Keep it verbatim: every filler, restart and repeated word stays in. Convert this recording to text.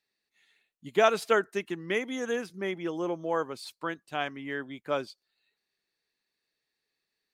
you got to start thinking maybe it is maybe a little more of a sprint time of year, because